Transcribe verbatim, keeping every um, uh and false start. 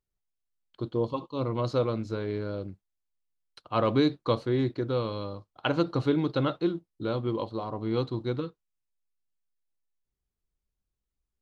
كنت بافكّر مثلًا زي عربية كافيه كده، عارف الكافيه المتنقّل؟ اللي هو بيبقى في العربيات وكده؟